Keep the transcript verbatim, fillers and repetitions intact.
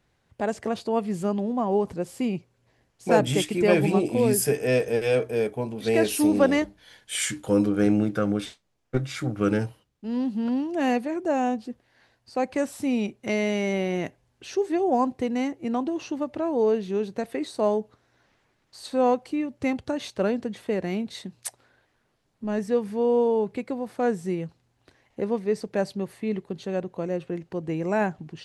Parece que elas estão avisando uma a outra assim, Mas sabe? Que diz aqui que tem vai alguma vir, isso coisa. é, é, é- é quando Acho que vem é chuva, assim, né? chu- quando vem muita mosca de chuva, né? Uhum, é verdade. Só que assim, é, choveu ontem, né? E não deu chuva para hoje. Hoje até fez sol. Só que o tempo tá estranho, tá diferente. Mas eu vou. O que que eu vou fazer? Eu vou ver se eu peço meu filho, quando chegar do colégio, para ele poder ir lá